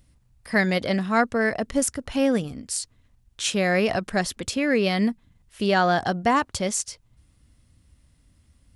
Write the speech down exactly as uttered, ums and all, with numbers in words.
Kermit and Harper Episcopalians, Cherry a Presbyterian, Fiala a Baptist,